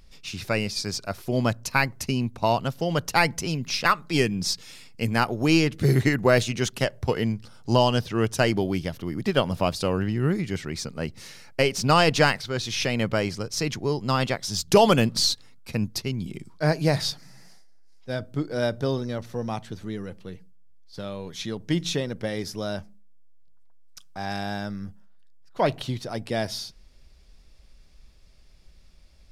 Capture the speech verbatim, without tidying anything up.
She faces a former tag team partner, former tag team champions in that weird period where she just kept putting Lana through a table week after week. We did it on the five-star review just recently. It's Nia Jax versus Shayna Baszler. Sidge, will Nia Jax's dominance continue? Uh, yes. They're uh, building up for a match with Rhea Ripley. So she'll beat Shayna Baszler. Um, it's quite cute, I guess.